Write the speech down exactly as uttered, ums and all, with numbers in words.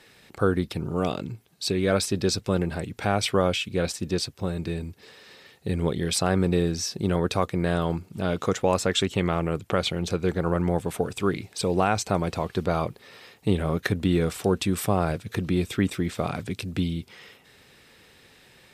Purdy can run. So you got to stay disciplined in how you pass rush. You got to stay disciplined in in what your assignment is. You know, we're talking now, uh, Coach Wallace actually came out under the presser and said they're going to run more of a four three. So last time I talked about, you know, it could be a four two five, it could be a three three five, it could be